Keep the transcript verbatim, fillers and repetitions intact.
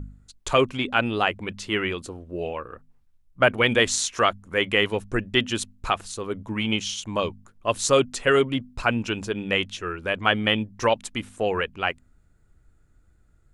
totally unlike materials of war. But when they struck, they gave off prodigious puffs of a greenish smoke, of so terribly pungent a nature that my men dropped before it like